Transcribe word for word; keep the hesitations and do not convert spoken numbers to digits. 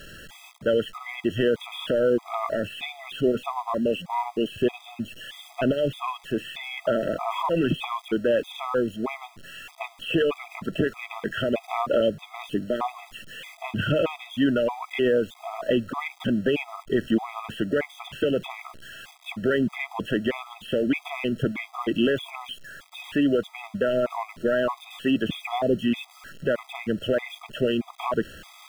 that was created here to serve our seniors who are some of our most vulnerable citizens, and also to see uh, a homeless shelter that serves women and children, particularly that are coming out of domestic violence. And H U D, as you know, is a great convener, if you will. It's a great facilitator to bring people together. So we came to be great listeners, to see what's being done on the ground, to see the strategies that are taking place between the public